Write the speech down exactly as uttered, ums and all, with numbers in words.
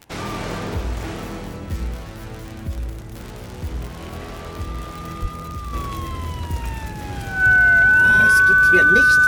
Es gibt hier nichts